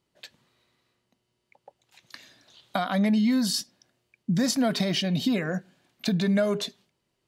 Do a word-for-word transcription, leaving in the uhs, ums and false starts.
Uh, I'm going to use this notation here to denote